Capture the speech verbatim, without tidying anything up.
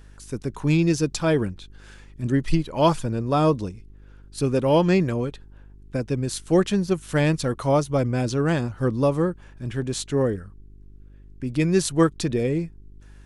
that the queen is a tyrant, and repeat often and loudly, so that all may know it, that the misfortunes of France are caused by Mazarin, her lover and her destroyer. Begin this work today,